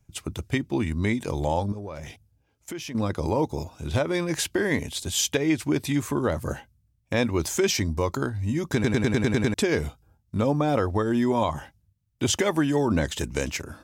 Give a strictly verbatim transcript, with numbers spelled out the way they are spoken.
it's with the people you meet along the way. Fishing like a local is having an experience that stays with you forever. And with Fishing Booker, you can too, no matter where you are. Discover your next adventure